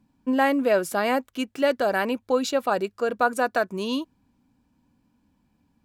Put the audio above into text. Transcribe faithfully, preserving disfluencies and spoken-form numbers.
Online वेवसायांत कितल्या तरांनी पयशे फारीक करपाक जातात न्ही!